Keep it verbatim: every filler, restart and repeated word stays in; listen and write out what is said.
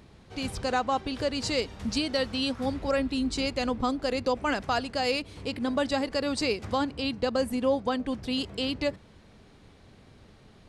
Test કરાવવા appeal કરી છે। જે દર્દી હોમ ક્વોરન્ટીન છે તેનો ભંગ કરે તો પણ પાલિકાએ એક નંબર જાહેર કર્યો છે one eight double zero one two three eight